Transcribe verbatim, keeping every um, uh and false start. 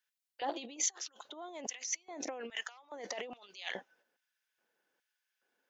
Las divisas fluctúan entre sí dentro del mercado monetario mundial.